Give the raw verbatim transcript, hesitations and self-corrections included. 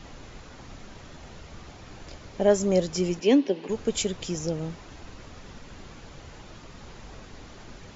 Размер дивидендов группы Черкизово.